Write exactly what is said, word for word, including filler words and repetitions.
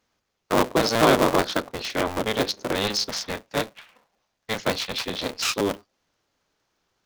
abakozi bayo babasha kwishyura muri resitora y'iyi sosiyete bifashishije isura.